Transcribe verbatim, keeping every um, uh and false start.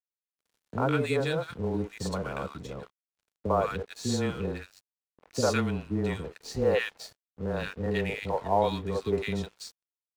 Not Legion, at least to my knowledge, you know. But as soon as seven Doom is hit, and then hitting all of these locations,